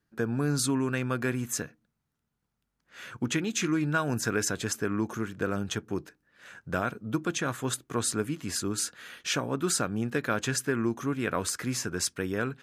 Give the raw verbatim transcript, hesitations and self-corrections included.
pe mânzul unei măgărițe. Ucenicii lui n-au înțeles aceste lucruri de la început, dar după ce a fost proslăvit Iisus, și-au adus aminte că aceste lucruri erau scrise despre el